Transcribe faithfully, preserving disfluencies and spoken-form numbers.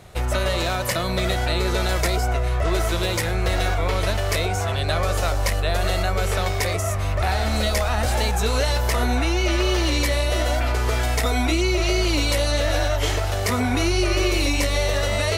So they all told me the things when I raced it. It was super young and I rolled the pace. And I was up down and I was on face. I didn't watch they do that for me, yeah. For me, yeah. For me.